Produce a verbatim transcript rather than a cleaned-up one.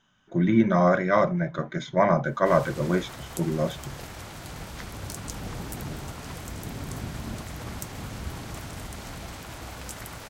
Kulina Ariadnega, kes vanade kaladega võistlustulle astub.